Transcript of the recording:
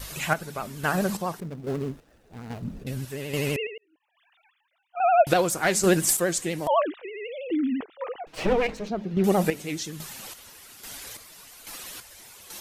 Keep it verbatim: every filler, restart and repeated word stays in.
It happened about nine o'clock in the morning, um, and then that was Isolated's first game. Two weeks or something, he went on vacation.